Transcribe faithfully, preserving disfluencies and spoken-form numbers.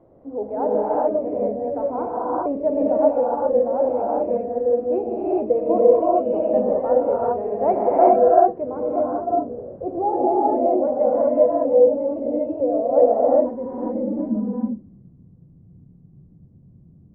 हो गया तो ने कहा टीचर ने कहा कि आप लेकर लेकर कि देखो डॉक्टर के पास लेकर जाएगा उसके बाद इट वाज नेवर